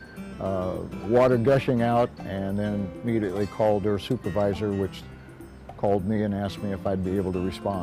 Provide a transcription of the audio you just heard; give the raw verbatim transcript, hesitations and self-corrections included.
uh, water gushing out, and then immediately called their supervisor, which called me and asked me if I'd be able to respond.